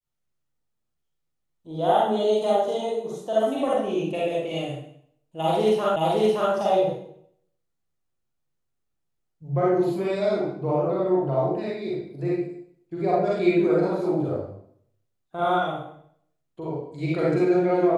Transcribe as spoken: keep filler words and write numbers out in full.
यार मेरे ख्याल से उस तरफ नहीं पड़ती, क्या कहते हैं, राजस्थान, राजस्थान साइड। बट उसमें यार दोनों का मेरे को डाउट है कि देख, क्योंकि अपना के टू है ना सबसे ऊंचा। हाँ। तो ये कंचनजंगा जो